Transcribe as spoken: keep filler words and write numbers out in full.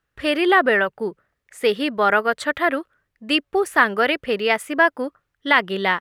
ଫେରିଲାବେଳକୁ ସେହି ବରଗଛଠାରୁ ଦୀପୁ ସାଙ୍ଗରେ ଫେରି ଆସିବାକୁ ଲାଗିଲା ।